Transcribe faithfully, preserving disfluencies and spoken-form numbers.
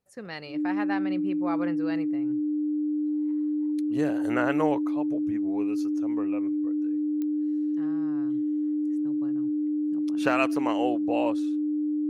Too many. If I had that many people, I wouldn't do anything. Yeah, and I know a couple people with a September eleventh birthday. Ah, it's no bueno. No bueno. Shout out to my old boss.